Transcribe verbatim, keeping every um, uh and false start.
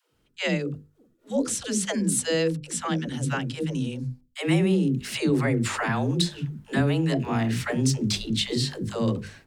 You know, what sort of sense of excitement has that given you? It made me feel very proud, knowing that my friends and teachers had thought